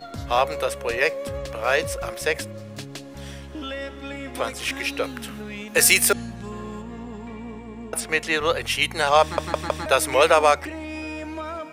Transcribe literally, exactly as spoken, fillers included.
haben das Projekt bereits am sechsten zwanzig gestoppt. Es sieht so aus, als Mitglieder entschieden haben, dass Moldau